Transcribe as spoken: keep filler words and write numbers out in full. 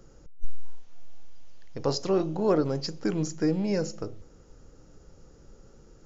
я построю горы на четырнадцатое место